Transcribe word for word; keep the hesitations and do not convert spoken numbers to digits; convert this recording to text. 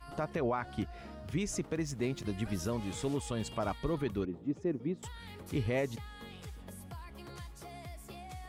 Tateuaki, vice-presidente da Divisão de Soluções para Provedores de Serviço e Head